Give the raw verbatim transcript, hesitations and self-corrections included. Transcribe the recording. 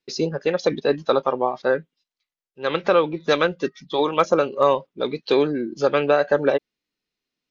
كويسين هتلاقي نفسك بتأدي تلاتة أربعة، فاهم؟ إنما أنت لو جيت زمان تت- تقول مثلا، اه لو جيت تقول زمان بقى كام لعيب